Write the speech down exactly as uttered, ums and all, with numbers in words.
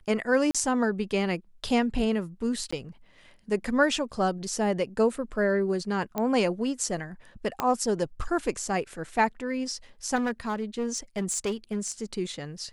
In early summer began a campaign of boosting. The commercial club decided that Gopher Prairie was not only a wheat center, but also the perfect site for factories, summer cottages, and state institutions.